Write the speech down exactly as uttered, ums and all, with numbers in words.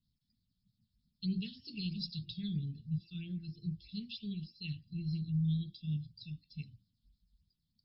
Investigators determined the fire was intentionally set using a Molotov cocktail.